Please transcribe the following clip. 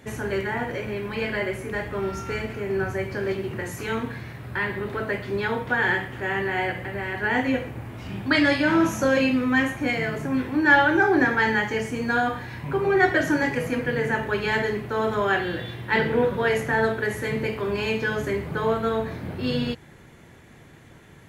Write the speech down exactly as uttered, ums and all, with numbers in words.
Soledad, eh, muy agradecida con usted que nos ha hecho la invitación al grupo Taquiñaupa, acá a la, a la radio. Bueno, yo soy más que o sea, una, no una manager, sino como una persona que siempre les ha apoyado en todo al, al grupo, he estado presente con ellos en todo y